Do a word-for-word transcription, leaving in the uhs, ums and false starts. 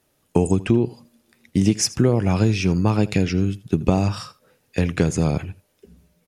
Au retour, il explore la région marécageuse de Bahr el Ghazal.